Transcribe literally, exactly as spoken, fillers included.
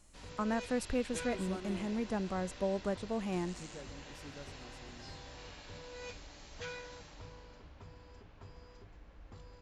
On that first page was written, in Henry Dunbar's bold, legible hand,